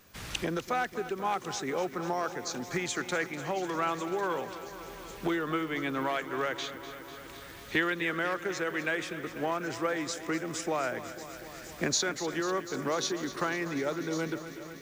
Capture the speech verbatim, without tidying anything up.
In the fact that democracy, open markets, and peace are taking hold around the world, we are moving in the right direction. Here in the Americas, every nation but one has raised freedom's flag. In Central Europe, in Russia, Ukraine, the other new independent